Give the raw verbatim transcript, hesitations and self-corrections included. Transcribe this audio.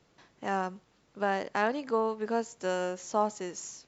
ya but I only go because the sauce is